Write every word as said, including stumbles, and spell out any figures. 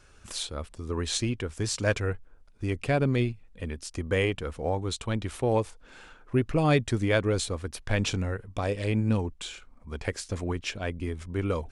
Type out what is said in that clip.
After the receipt of this letter, the Academy, in its debate of August twenty-fourth, replied to the address of its pensioner by a note, the text of which I give below.